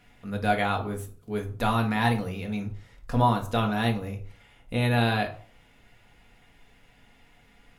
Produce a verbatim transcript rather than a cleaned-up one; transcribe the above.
in the dugout with, with Don Mattingly. I mean, come on, it's Don Mattingly. And uh,